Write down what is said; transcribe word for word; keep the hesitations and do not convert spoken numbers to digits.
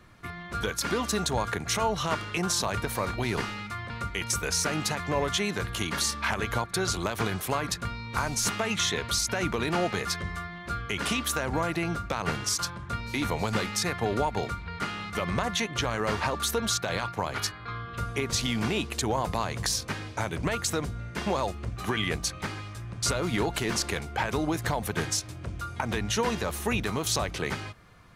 that's built into our control hub inside the front wheel. It's the same technology that keeps helicopters level in flight and spaceships stable in orbit. It keeps their riding balanced, even when they tip or wobble. The Magic Gyro helps them stay upright. It's unique to our bikes, and it makes them, well, brilliant. So your kids can pedal with confidence and enjoy the freedom of cycling.